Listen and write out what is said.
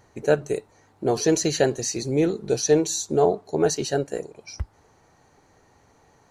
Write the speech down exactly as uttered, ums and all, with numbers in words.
totalitat de nou-cents seixanta-sis mil dos-cents nou coma seixanta euros.